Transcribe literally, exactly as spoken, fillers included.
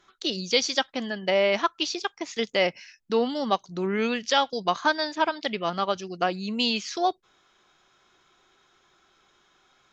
학기 이제 시작했는데 학기 시작했을 때 너무 막 놀자고 막 하는 사람들이 많아가지고 나 이미 수업